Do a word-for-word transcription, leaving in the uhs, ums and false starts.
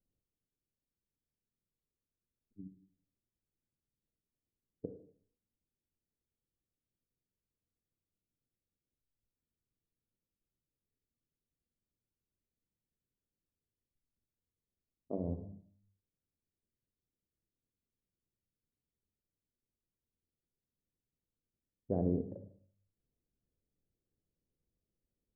اه. يعني